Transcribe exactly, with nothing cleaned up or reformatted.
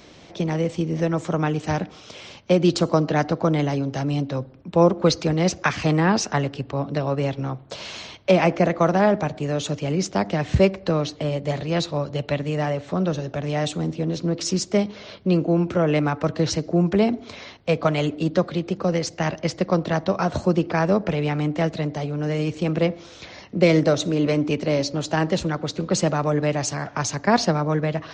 quien ha decidido no formalizar eh, dicho contrato con el ayuntamiento por cuestiones ajenas al equipo de gobierno. Eh, hay que recordar al Partido Socialista que a efectos eh, de riesgo de pérdida de fondos o de pérdida de subvenciones no existe ningún problema porque se cumple eh, con el hito crítico de estar este contrato adjudicado previamente al treinta y uno de diciembre del dos mil veintitrés. No obstante, es una cuestión que se va a volver a, sa- a sacar, se va a volver a